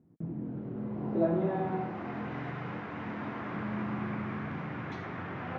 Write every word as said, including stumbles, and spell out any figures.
istilahnya